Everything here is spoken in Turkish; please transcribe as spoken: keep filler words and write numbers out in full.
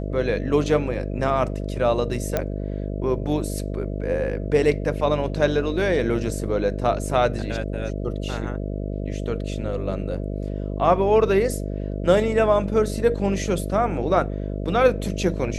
böyle loca mı ne artık kiraladıysak, bu, bu e, Belek'te falan oteller oluyor ya, locası böyle ta, sadece evet, işte evet. üç dört kişi üç dört kişinin ağırlandığı. Abi oradayız. Nani ile Van Persie ile konuşuyoruz, tamam mı? Ulan bunlar da Türkçe konuşuyor.